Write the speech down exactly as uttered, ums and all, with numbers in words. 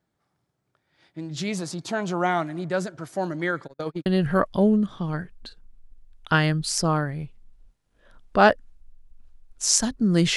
And Jesus, he turns around and he doesn't perform a miracle, though he... And in her own heart, I am sorry. But suddenly